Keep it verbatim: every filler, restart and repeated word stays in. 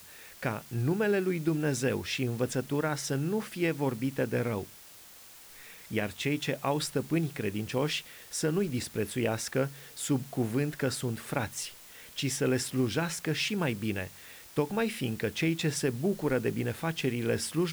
ca numele lui Dumnezeu și învățătura să nu fie vorbite de rău. Iar cei ce au stăpâni credincioși să nu-i disprețuiască sub cuvânt că sunt frați, ci să le slujească și mai bine, tocmai fiindcă cei ce se bucură de binefacerile slujbei